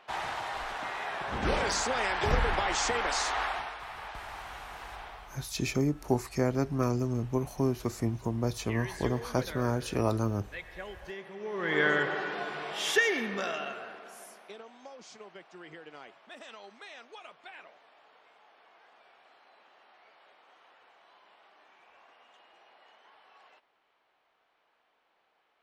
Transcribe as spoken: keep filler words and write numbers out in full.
What a slam delivered by Sheamus. از چشای پف کردت معلومه. برو خودتو فیلم کن بچه. من خودم ختم هرچی قلمم. An emotional victory here tonight. Man, oh man, what a battle.